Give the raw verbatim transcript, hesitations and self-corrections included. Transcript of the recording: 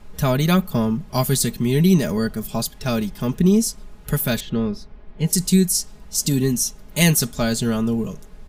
Hospitality dot com offers a community network of hospitality companies, professionals, institutes, students, and suppliers around the world.